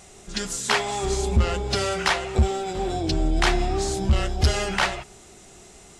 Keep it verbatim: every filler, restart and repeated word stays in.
Get so smack that, oh, smack that.